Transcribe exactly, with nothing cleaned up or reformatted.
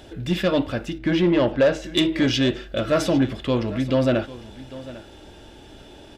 différentes pratiques que j'ai mis en place et que j'ai rassemblées pour toi aujourd'hui dans un article.